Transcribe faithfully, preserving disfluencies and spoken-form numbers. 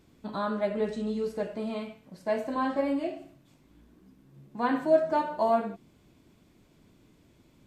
आम रेगुलर चीनी यूज करते हैं उसका इस्तेमाल करेंगे। वन फोर्थ कप और